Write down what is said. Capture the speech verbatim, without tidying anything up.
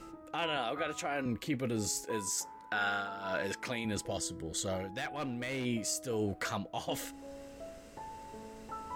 I don't know. I've got to try and keep it as as uh, as clean as possible. So that one may still come off.